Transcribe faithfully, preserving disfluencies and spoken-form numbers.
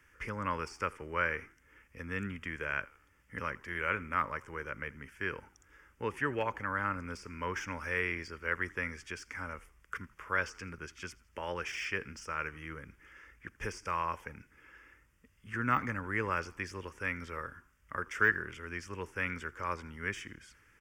peeling all this stuff away, and then you do that, you're like, dude, I did not like the way that made me feel. Well, if you're walking around in this emotional haze of everything is just kind of compressed into this just ball of shit inside of you, and you're pissed off, and you're not going to realize that these little things are, are triggers, or these little things are causing you issues.